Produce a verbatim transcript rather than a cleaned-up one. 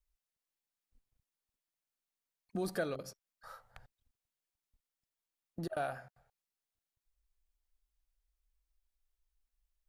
Búscalos. Ya.